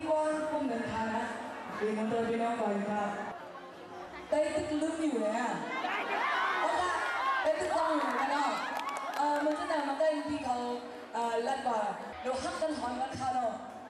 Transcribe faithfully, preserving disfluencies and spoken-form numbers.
con không được thằng á vì con tôi bên ông còn sao đây tức lưng nhiều đấy à ok đây tức rong nhiều cái đó mình sẽ làm mà đây thì có lần vào nó hấp dẫn hỏi nó khá đâu